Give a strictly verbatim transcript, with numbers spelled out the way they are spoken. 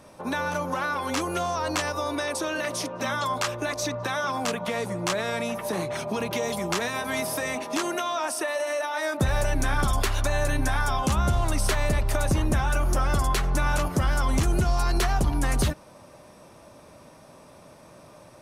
not around. You know I never meant to let you down, let you down. Would've gave you anything, would've gave you everything. You know I said that I am better now, better now. I only say that cause you're not around, not around. You know I never meant to.